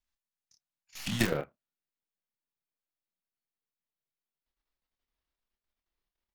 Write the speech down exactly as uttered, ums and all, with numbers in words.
vier